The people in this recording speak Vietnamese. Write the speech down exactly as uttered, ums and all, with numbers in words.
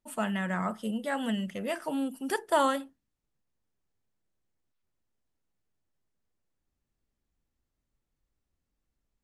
phần nào đó khiến cho mình cảm giác không không thích thôi.